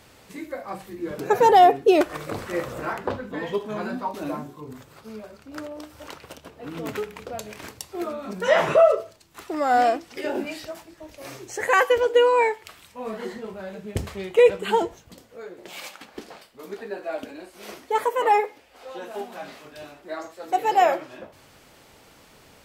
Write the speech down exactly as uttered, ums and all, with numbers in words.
Ga verder, hier. Kom maar. Ze gaat even door. Oh, dat is heel weinig. Kijk dat. We moeten naar daar, Dennis. Ja, ga verder. Ga verder.